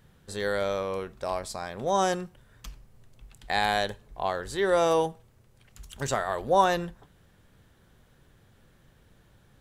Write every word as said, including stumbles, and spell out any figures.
zero dollar sign one, add R zero, or sorry, R one,